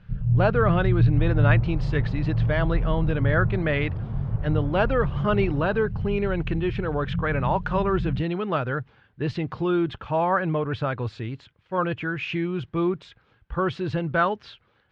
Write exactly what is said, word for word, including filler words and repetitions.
Leather honey was invented in the nineteen sixties. It's family-owned and American-made. And the Leather Honey leather cleaner and conditioner works great on all colors of genuine leather. This includes car and motorcycle seats, furniture, shoes, boots, purses, and belts.